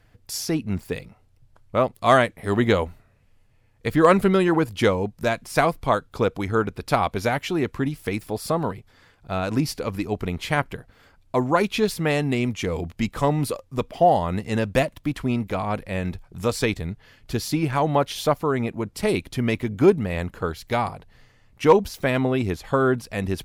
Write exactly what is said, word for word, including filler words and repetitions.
Satan thing. Well, all right, here we go. If you're unfamiliar with Job, that South Park clip we heard at the top is actually a pretty faithful summary, uh, at least of the opening chapter. A righteous man named Job becomes the pawn in a bet between God and the Satan to see how much suffering it would take to make a good man curse God. Job's family, his herds, and his